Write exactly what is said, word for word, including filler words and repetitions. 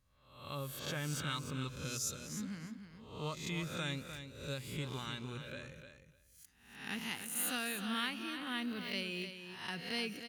of James Malcolm the person, mm-hmm. what do you think the headline would be? Okay, so my headline would be a big